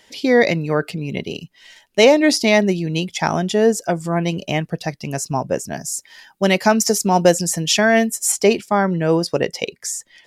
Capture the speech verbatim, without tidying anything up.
here in your community. They understand the unique challenges of running and protecting a small business. When it comes to small business insurance, State Farm knows what it takes.